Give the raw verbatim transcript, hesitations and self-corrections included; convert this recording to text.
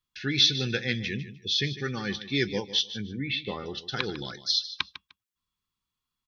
three-cylinder engine, a synchronized gearbox and restyled tail lights.